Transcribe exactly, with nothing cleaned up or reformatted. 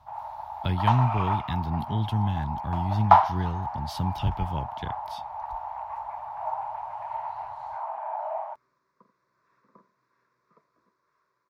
A young boy and an older man are using a drill on some type of object.